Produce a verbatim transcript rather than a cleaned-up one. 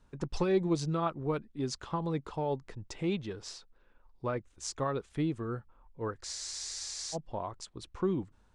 The plague was not what is commonly called contagious, like the scarlet fever or smallpox was proved.